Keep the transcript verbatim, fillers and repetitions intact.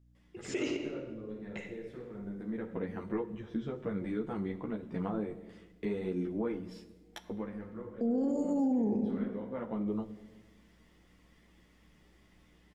Yo creo que la Sí. tecnología es sorprendente. Mira, por ejemplo, yo estoy sorprendido también con el tema de el Waze. O por ejemplo, el- Uh, sobre todo para cuando uno